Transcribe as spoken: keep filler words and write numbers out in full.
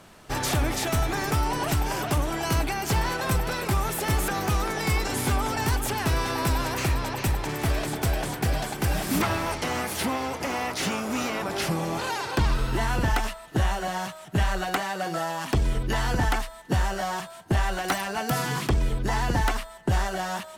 La la la la la la la la la la la la la